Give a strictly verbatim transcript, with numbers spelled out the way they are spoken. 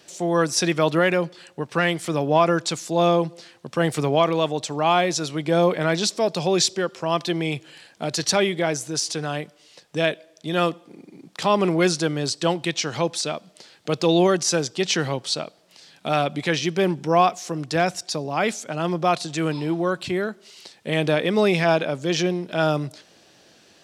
For the city of El Dorado, we're praying for the water to flow. We're praying for the water level to rise as we go. And I just felt the Holy Spirit prompting me uh, to tell you guys this tonight, that, you know, common wisdom is don't get your hopes up. But the Lord says, get your hopes up. Uh, because you've been brought from death to life, and I'm about to do a new work here. And uh, Emily had a vision um,